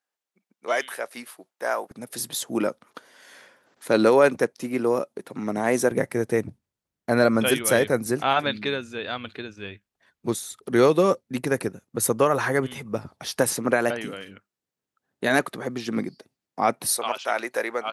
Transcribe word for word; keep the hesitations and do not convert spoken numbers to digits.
وقاعد خفيف وبتاع وبتنفس بسهولة. فاللي هو انت بتيجي اللي هو طب ما انا عايز ارجع كده تاني. انا لما نزلت ايوه ايوه، ساعتها نزلت اعمل كده ازاي؟ اعمل كده ازاي؟ بص، رياضة دي كده كده، بس هتدور على حاجة مم. بتحبها عشان تستمر عليها ايوه كتير. ايوه. يعني انا كنت بحب الجيم جدا، قعدت استمرت عشان عليه تقريبا